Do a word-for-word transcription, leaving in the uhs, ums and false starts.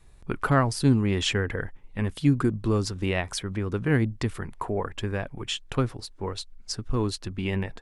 But Carl soon reassured her, and a few good blows of the axe revealed a very different core to that which Teufelsbürst supposed to be in it.